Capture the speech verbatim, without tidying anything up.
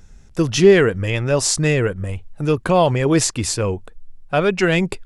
They'll jeer at me and they'll sneer at me, and they'll call me a whiskey soak. Have a drink?